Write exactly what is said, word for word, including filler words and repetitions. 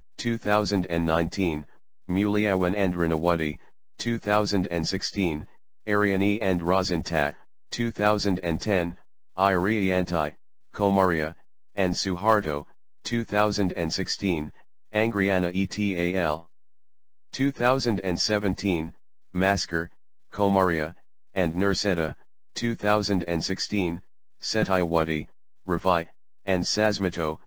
two thousand nineteen, Muliawan and Ranawati, two thousand sixteen, Ariani and Razanta, two thousand ten, Iriyanti, Komaria, and Suharto, two thousand sixteen, Angriana etal. two thousand seventeen, Maskar, Komaria, and Nurseta, two thousand sixteen, Setiwati, Rafai, and Sasmato,